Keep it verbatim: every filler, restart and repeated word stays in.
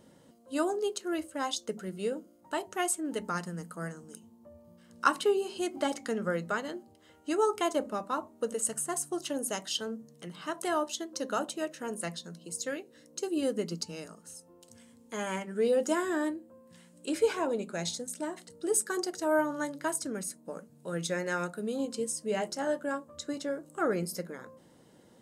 You will need to refresh the preview by pressing the button accordingly. After you hit that Convert button, you will get a pop-up with a successful transaction and have the option to go to your transaction history to view the details. And we're done! If you have any questions left, please contact our online customer support or join our communities via Telegram, Twitter, or Instagram.